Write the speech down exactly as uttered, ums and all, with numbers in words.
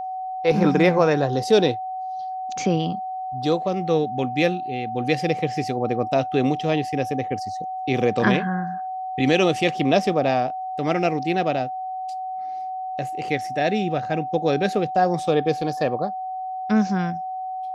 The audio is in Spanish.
es el riesgo de las lesiones. Sí. Yo cuando volví, al, eh, volví a hacer ejercicio, como te contaba, estuve muchos años sin hacer ejercicio y retomé. Ajá. Primero me fui al gimnasio para tomar una rutina para ejercitar y bajar un poco de peso, que estaba con sobrepeso en esa época. Uh-huh.